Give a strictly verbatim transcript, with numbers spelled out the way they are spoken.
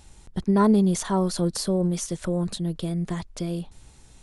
But none in his household saw Mister Thornton again that day.